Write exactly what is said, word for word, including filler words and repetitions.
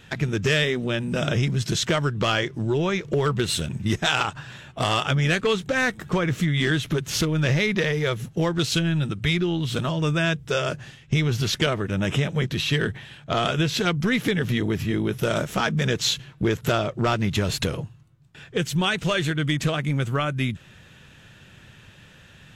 back in the day when uh, he was discovered by Roy Orbison. Yeah. Uh, I mean, that goes back quite a few years, but so in the heyday of Orbison and the Beatles and all of that, uh, he was discovered, and I can't wait to share uh, this uh, brief interview with you with uh, five minutes with uh, Rodney Justo. It's my pleasure to be talking with Rodney